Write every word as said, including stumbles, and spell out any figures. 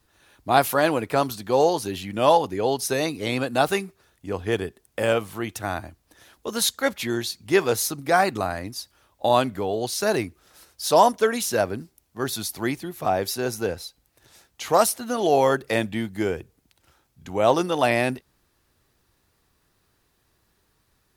My friend, when it comes to goals, as you know, the old saying, aim at nothing, you'll hit it every time. Well, the scriptures give us some guidelines on goal setting. Psalm thirty-seven, verses three through five says this, trust in the Lord and do good. Dwell in the land